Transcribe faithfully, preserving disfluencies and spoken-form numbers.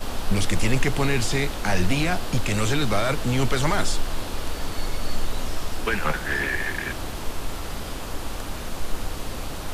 los que tienen que ponerse al día y que no se les va a dar ni un peso más? Bueno, eh...